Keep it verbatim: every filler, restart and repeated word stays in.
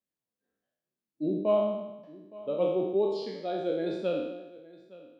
Upam, da vas bo pot še kdaj zanesel.